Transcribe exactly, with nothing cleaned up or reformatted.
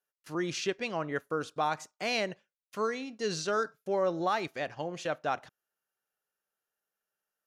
free shipping on your first box, and free dessert for life at home chef dot com.